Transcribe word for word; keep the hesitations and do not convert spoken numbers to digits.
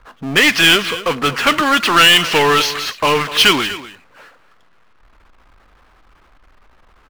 Native of the temperate rainforests of Chile.